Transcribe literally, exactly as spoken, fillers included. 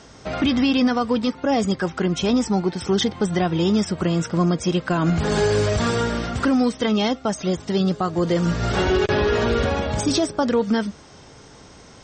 В преддверии новогодних праздников крымчане смогут услышать поздравления с украинского материка. В Крыму устраняют последствия непогоды. Сейчас подробно...